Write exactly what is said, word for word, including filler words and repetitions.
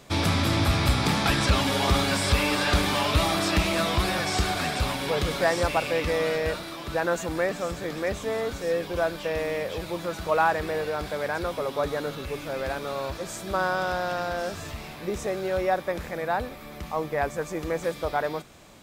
Pues este año, aparte de que ya no es un mes, son seis meses, es durante un curso escolar en vez de durante verano, con lo cual ya no es un curso de verano. Es más diseño y arte en general, aunque al ser seis meses tocaremos